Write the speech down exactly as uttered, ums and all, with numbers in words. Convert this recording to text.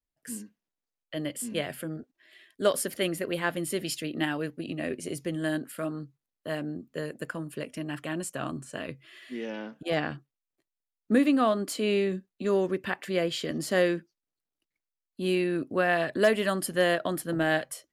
Mm. And it's, mm. yeah, from lots of things that we have in Civvy Street now, we, you know, it's, it's been learnt from um, the, the conflict in Afghanistan. So, yeah. Yeah. Moving on to your repatriation. So you were loaded onto the onto the M E R T.